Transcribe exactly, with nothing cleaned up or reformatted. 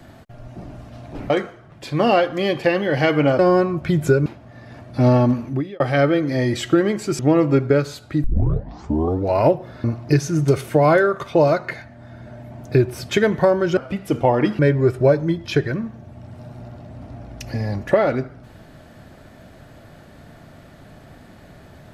Tonight, me and Tammy are having a on pizza. Um, we are having a Screaming Sister, one of the best pizza for a while. This is the Friar Cluck. It's chicken parmesan pizza party made with white meat chicken. And tried it.